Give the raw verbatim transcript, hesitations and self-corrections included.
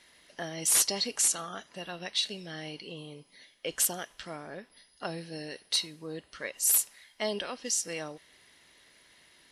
a static site that I've actually made in Excite Pro over to WordPress. And obviously I'll